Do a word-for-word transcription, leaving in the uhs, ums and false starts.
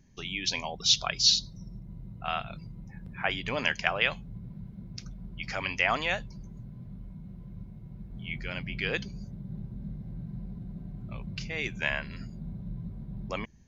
using all the spice. Uh, how you doing there, Calio? You coming down yet? You gonna be good? Okay then. Let me